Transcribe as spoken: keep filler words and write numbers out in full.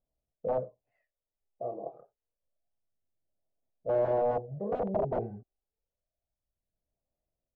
Ouais, alors. Euh, boum, boum, boum.